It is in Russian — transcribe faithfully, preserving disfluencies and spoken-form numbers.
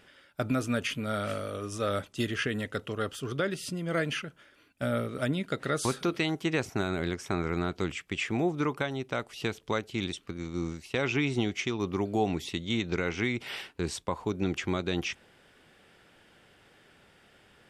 однозначно за те решения, которые обсуждались с ними раньше. Они как раз... Вот тут интересно, Александр Анатольевич, почему вдруг они так все сплотились? Вся жизнь учила другому: сиди и дрожи с походным чемоданчиком.